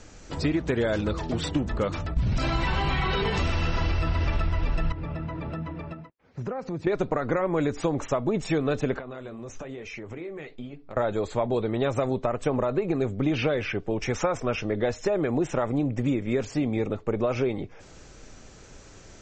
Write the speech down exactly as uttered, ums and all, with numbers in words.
территориальных уступках. Здравствуйте, это программа «Лицом к событию» на телеканале «Настоящее время» и «Радио Свобода». Меня зовут Артем Радыгин, и в ближайшие полчаса с нашими гостями мы сравним две версии мирных предложений.